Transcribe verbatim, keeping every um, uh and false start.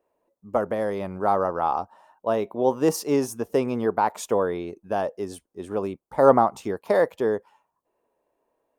barbarian, rah, rah, rah. Like, well, this is the thing in your backstory that is is really paramount to your character.